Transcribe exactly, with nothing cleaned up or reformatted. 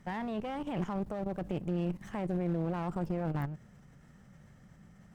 แล้วอันนี้ก็เห็นทำตัวปกติดีใครจะไปรู้เราเขาคิดแบบนั้น